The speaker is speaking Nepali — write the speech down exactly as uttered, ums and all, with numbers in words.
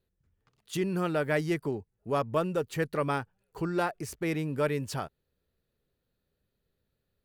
चिह्न लगाइएको वा बन्द क्षेत्रमा खुल्ला स्पेरिङ गरिन्छ।